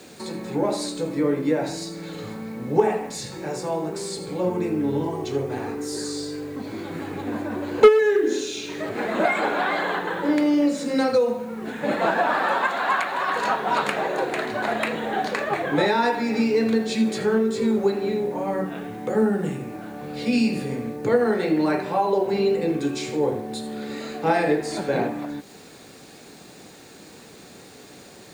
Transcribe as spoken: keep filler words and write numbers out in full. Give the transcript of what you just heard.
The thrust of your yes, wet as all exploding laundromats. Boosh! Mm, snuggle. May I be the image you turn to when you are burning, heaving, burning like Halloween in Detroit. I, it's bad.